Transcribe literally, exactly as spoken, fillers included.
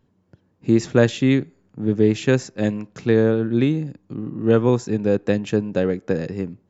he is flashy vivacious and clearly revels in the attention directed at him